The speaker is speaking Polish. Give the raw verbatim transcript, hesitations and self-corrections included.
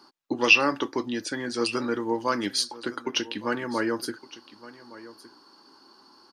Uważałem to podniecenie za zdenerwowanie wskutek oczekiwania mających